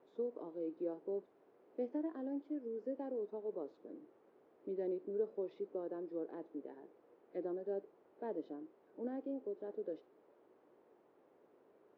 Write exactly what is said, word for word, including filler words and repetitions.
صبح آقای گیاه گفت بهتره الان که روزه در اتاقو باز کنیم. میدانید نور خورشید به آدم جرأت میدهد. ادامه داد بعدشم اونا اگه این قدرت رو داشت